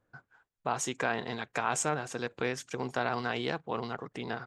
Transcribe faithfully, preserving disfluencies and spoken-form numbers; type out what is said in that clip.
básica en, en la casa. Se le puedes preguntar a una I A por una rutina